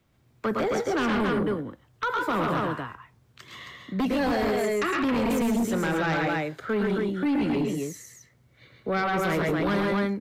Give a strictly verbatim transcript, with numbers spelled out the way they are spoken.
But that's what I'm doing. I'm a follower of God. Because I've been in seasons in my life, pre previous, where I was like one